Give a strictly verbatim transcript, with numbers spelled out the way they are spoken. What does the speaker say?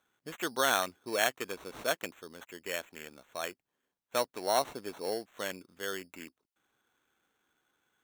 Mister Brown, who acted as a second for Mister Gaffney in the fight, felt the loss of his old friend very deep.